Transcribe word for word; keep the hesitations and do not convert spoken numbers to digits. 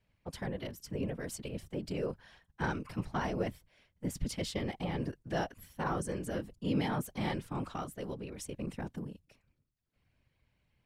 alternatives to the university if they do um, comply with this petition and the thousands of emails and phone calls they will be receiving throughout the week.